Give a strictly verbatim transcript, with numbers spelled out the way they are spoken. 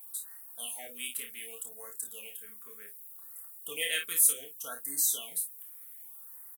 and how we can be able to work together to improve it. Today's episode, Traditions,